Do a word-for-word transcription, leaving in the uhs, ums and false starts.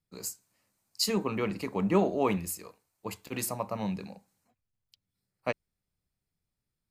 そうです。中国の料理って結構量多いんですよ。お一人様頼んでも。はい。